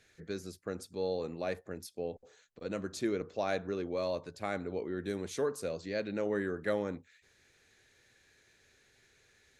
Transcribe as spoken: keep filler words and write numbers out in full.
business principle and life principle. But number two, it applied really well at the time to what we were doing with short sales. You had to know where you were going.